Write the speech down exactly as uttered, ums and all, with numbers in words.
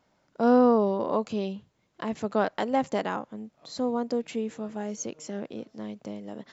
oh okay I forgot I left that out so one two three four five six seven eight nine ten eleven